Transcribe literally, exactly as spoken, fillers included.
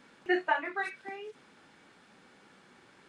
The Thunderbird craze?